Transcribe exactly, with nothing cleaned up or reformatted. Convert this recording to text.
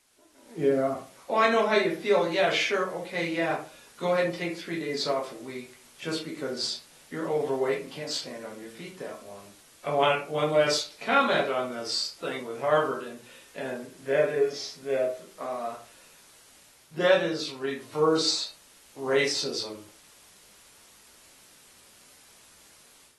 Yeah. Oh, I know how you feel. Yeah, sure. Okay, yeah. Go ahead and take three days off a week just because you're overweight and can't stand on your feet that long. I want one last comment on this thing with Harvard, and and that is that uh, that is reverse racism.